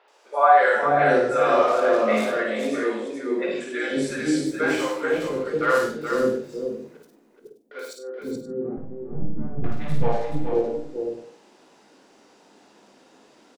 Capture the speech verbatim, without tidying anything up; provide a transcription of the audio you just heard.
Fire as uh, entering to introduce this special special reserve service people.